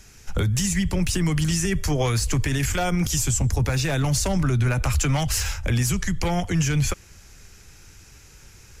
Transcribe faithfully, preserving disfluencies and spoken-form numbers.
dix-huit pompiers mobilisés pour stopper les flammes qui se sont propagées à l'ensemble de l'appartement. Les occupants, une jeune femme